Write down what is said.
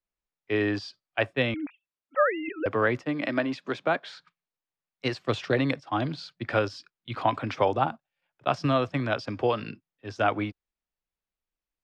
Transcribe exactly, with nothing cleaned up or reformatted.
is, I think, very liberating in many respects. It's frustrating at times because you can't control that. But that's another thing that's important is that we